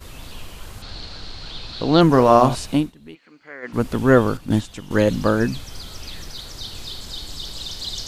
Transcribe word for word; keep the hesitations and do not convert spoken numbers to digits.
The Limberlost ain't to be compared with the river, Mister Redbird.